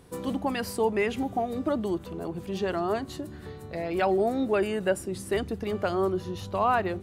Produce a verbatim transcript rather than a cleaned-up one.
Tudo começou mesmo com um produto, né, o refrigerante, é, e ao longo aí desses cento e trinta anos de história,